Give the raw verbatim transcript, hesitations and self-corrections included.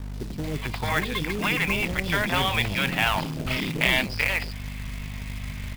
Of course, just complete and eat return home in good health. And this